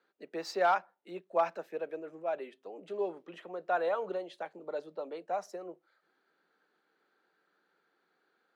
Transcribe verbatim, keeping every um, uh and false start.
I P C A e quarta-feira vendas no varejo. Então, de novo, política monetária é um grande destaque no Brasil também, está sendo